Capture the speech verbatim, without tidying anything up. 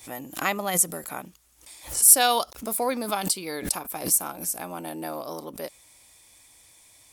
And I'm Eliza Burkhan. So before we move on to your top five songs, I want to know a little bit